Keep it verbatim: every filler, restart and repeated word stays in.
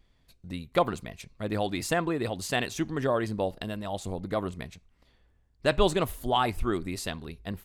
the governor's mansion, right? They hold the assembly, they hold the Senate, supermajorities in both, and then they also hold the governor's mansion. That bill's going to fly through the assembly and